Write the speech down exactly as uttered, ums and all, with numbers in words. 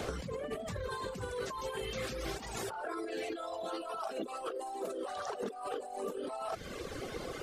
I don't really know a lot about love, a lot, about love, a lot.